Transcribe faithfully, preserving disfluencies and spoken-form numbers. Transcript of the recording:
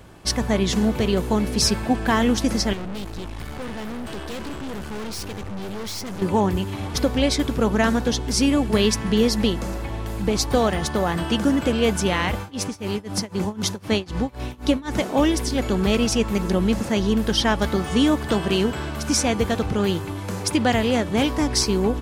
καθαρισμού περιοχών φυσικού κάλου στη Θεσσαλονίκη που οργανώνει το Κέντρο Πληροφόρησης και Τεκμηρίωσης Αντιγόνη στο πλαίσιο του προγράμματος Zero Waste μπι ες μπι. Μπες τώρα στο antigone τελεία gr ή στη σελίδα της Αντιγόνης στο Facebook και μάθε όλες τις λεπτομέρειες για την εκδρομή που θα γίνει το Σάββατο δύο Οκτωβρίου στις έντεκα το πρωί. Στην παραλία Δέλτα Αξιού,